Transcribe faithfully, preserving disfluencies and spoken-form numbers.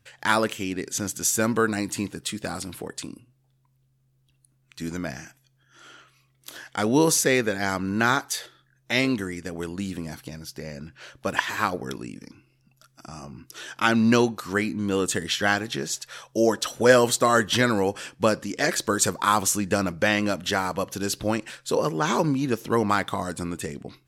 allocated since December nineteenth of two thousand fourteen. Do the math. I will say that I am not angry that we're leaving Afghanistan, but how we're leaving. Um, I'm no great military strategist or twelve-star general, but the experts have obviously done a bang-up job up to this point, so allow me to throw my cards on the table.